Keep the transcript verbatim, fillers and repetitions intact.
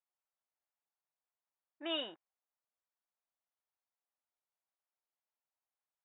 me